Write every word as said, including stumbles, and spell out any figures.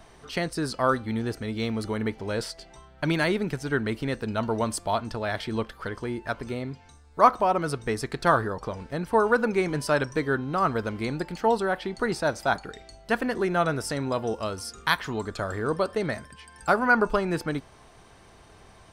Chances are you knew this minigame was going to make the list. I mean, I even considered making it the number one spot until I actually looked critically at the game. Rock Bottom is a basic Guitar Hero clone, and for a rhythm game inside a bigger non-rhythm game, the controls are actually pretty satisfactory. Definitely not on the same level as actual Guitar Hero, but they manage. I remember playing this mini-